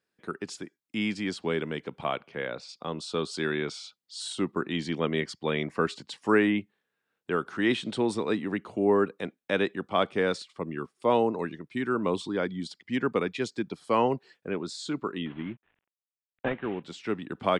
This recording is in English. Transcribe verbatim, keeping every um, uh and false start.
It's the easiest way to make a podcast. I'm so serious. Super easy. Let me explain. First, it's free. There are creation tools that let you record and edit your podcast from your phone or your computer. Mostly I'd use the computer, but I just did the phone, and it was super easy. Anchor will distribute your podcast